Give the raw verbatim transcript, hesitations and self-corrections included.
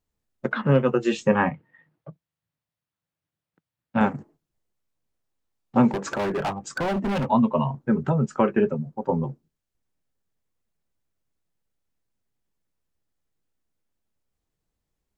髪の形してない。うん。何個使われて、あ、使われてないのもあんのかな。でも多分使われてると思う、ほとんど。